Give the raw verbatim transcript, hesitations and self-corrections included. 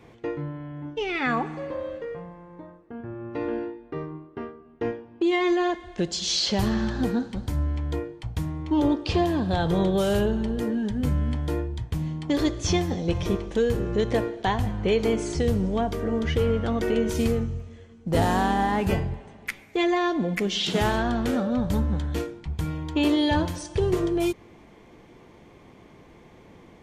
Miaou. Viens là, petit chat, mon cœur amoureux. Retiens les cripeux de ta patte et laisse-moi plonger dans tes yeux d'agate. Viens là, mon beau chat, et lorsque mes